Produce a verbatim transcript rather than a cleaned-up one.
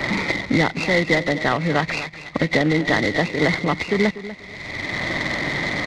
Ja se ei tietenkään ole hyväksi oikein minkään ikäisille lapsille.